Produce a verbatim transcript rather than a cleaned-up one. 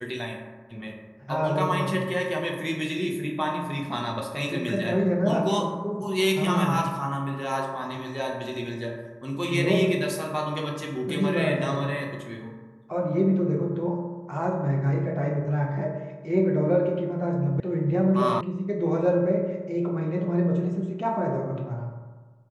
Line में अब उनका माइंडसेट क्या है कि हमें फ्री बिजली, फ्री पानी, फ्री खाना बस कहीं से मिल जाए। उनको ये कि हमें आज खाना मिल जाए, आज पानी मिल जाए, आज बिजली मिल जाए। उनको ये नहीं है कि दस साल बाद उनके बच्चे भूखे यही मरे बात ना है। मरे कुछ भी हो। और ये भी तो देखो तो, आज महंगाई का टाइम इतना आ गया है, एक डॉलर की कीमत आज नब्बे, तो इंडिया में अगर हाँ किसी के दो हजार रुपए एक महीने तुम्हारे बचने से उससे क्या फायदा होगा तुम्हारा?